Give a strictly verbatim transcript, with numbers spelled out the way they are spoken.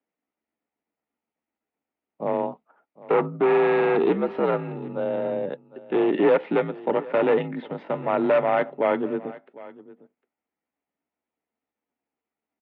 اه. طب آه، ايه مثلا آه، ايه إيه افلام اتفرجت عليها انجلش مثلا معلقة معاك وعجبتك؟